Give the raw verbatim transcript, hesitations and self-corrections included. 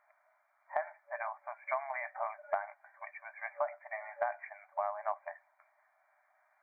Hence, it also strongly opposed banks, which was reflected in his actions while in office.